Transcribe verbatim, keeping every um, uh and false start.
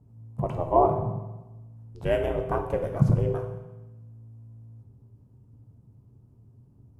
Por favor, llene el tanque de gasolina.